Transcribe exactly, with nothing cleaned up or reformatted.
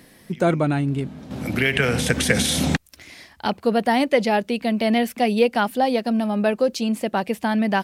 बेहतर बनाएंगे। Greater success. आपको बताएं, तजारती कंटेनर्स का ये काफिला यकम नवंबर को चीन से पाकिस्तान में दाखिल